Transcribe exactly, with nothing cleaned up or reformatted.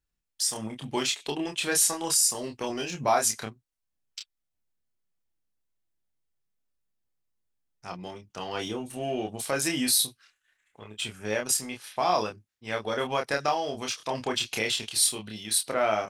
São muito boas que todo mundo tivesse essa noção, pelo menos básica. Tá bom, então aí eu vou vou fazer isso. Quando tiver, você me fala, e agora eu vou até dar um vou escutar um podcast aqui sobre isso para